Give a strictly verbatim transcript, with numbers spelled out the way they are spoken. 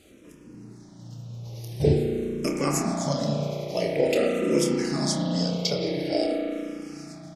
Apart from calling, my daughter who was in the house with me and telling her